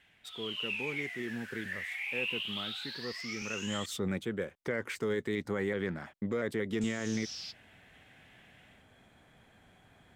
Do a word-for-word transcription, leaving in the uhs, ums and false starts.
Сколько боли ты ему принес. Этот мальчик во всем равнялся на тебя. Так что это и твоя вина. Батя гениальный.